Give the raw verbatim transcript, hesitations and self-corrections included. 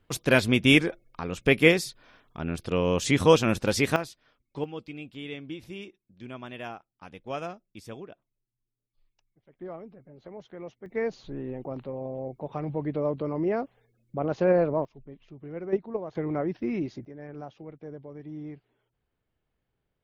transmitir a los peques, a nuestros hijos, a nuestras hijas, cómo tienen que ir en bici de una manera adecuada y segura. Efectivamente, pensemos que los peques, y en cuanto cojan un poquito de autonomía, van a ser, vamos, su, su primer vehículo va a ser una bici, y si tienen la suerte de poder ir